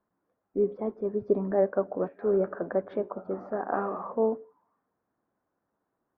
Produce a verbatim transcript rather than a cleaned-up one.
Ibi byagiye bigira ingaruka ku batuye aka gace kugeza aho